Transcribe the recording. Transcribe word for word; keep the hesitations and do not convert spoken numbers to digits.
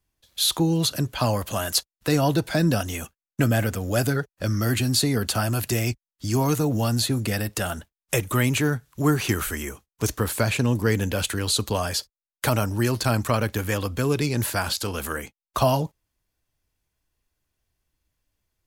Schools and power plants, they all depend on you. No matter the weather, emergency, or time of day, you're the ones who get it done. At Grainger, we're here for you with professional-grade industrial supplies. Count on real-time product availability and fast delivery. Call